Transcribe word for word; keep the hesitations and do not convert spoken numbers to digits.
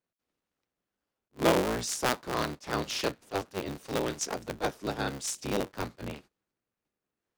Lower Saucon Township felt the influence of the Bethlehem Steel Company.